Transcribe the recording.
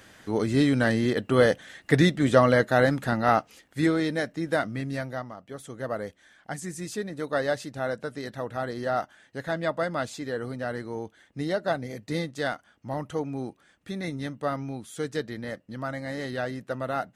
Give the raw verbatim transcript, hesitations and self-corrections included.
ကိုအရေးယူနိုင်ရေးအတွက်ကတိပြုကြောင်းလဲကာရင်ခန်က ဗီအိုအေ နဲ့တီးသန့်မေးမြန်းခန်းမှာပြောဆိုခဲ့ပါတယ်။ အိုင် စီ စီ ရှေ့နေချုပ်ကရရှိထားတဲ့သက်သေအထောက်အထားတွေအရရခိုင်မြောက်ပိုင်းမှာရှိတဲ့ရိုဟင်ဂျာတွေကိုနေရပ်ကနေအတင်းအကျပ်မောင်းထုတ်မှု၊ဖိနှိပ်ညှဉ်းပန်းမှုစွဲချက်တွေနဲ့မြန်မာနိုင်ငံရဲ့ယာယီသမ္မတ